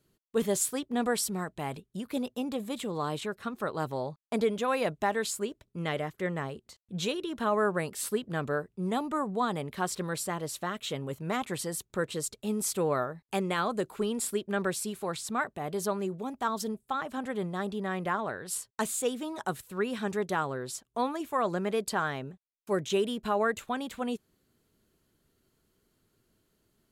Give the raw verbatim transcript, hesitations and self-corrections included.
With a Sleep Number Smart Bed, you can individualize your comfort level and enjoy a better sleep night after night. J D Power ranks Sleep Number number one in customer satisfaction with mattresses purchased in-store. And now the Queen Sleep Number C four Smart Bed is only one thousand five hundred ninety-nine dollars, a saving of three hundred dollars, only for a limited time. For J D Power twenty twenty